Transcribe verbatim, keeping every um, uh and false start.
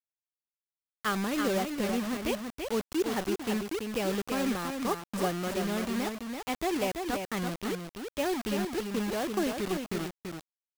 আমাৰ ল'ৰা-ছোৱালীহঁতে অতি ভাবি চিন্তি তেওঁলোকৰ মাকক জন্মদিনৰ দিনা এটা লেপটপ আনি তেওঁৰ দিনটো সুন্দৰ কৰি তুলিছিল।